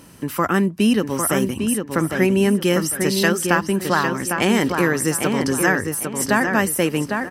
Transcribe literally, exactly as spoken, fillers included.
And for unbeatable for savings, unbeatable from savings. premium gifts from premium to show-stopping flowers and irresistible desserts. Start by saving